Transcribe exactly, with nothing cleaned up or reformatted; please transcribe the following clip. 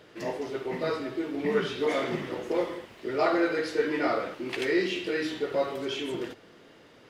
Au fost deportați din Târgu Mureș și Gheoana Mitrofor în lagăre de exterminare, între ei și trei sute patruzeci și unu de